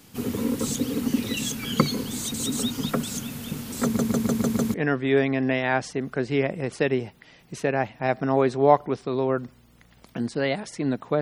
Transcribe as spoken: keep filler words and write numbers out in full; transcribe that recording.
Interviewing, and they asked him, because he, he said he he said I haven't always walked with the Lord, and so they asked him the question.